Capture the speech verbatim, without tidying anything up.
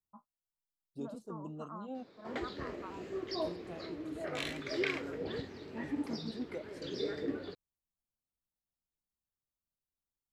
Jadi itu, sebenarnya uh, kita itu sama dengan ikan juga sebenarnya.